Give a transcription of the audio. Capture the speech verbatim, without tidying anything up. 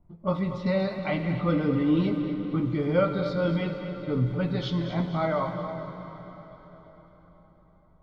offiziell eine Kolonie und gehörte somit zum britischen Empire.